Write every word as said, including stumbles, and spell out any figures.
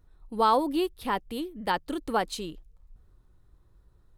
वाऊगी ख्याती दातृत्वाची।